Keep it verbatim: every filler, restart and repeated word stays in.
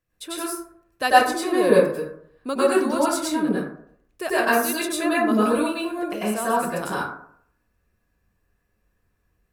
چھُس تتہِ چھُ مےٚ رٲبطہٕ مگر دوست چھِم نہٕ تہٕ امہِ سۭتۍ چھُ مےٚ محروٗمی ہُنٛد احساس گژھان۔